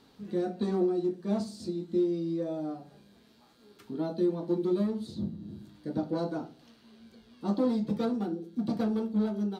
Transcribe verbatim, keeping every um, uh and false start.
Kaya tayo nga Yipkas, iti uh, kuna tayo nga condolence, kadakwada. Ato iti kalman, iti kalman ko lang na